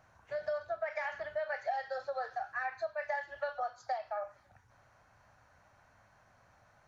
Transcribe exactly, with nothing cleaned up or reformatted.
तो दो सौ पचास रुपए बच दो सौ बोलता आठ सौ पचास रुपए बचता अकाउंट।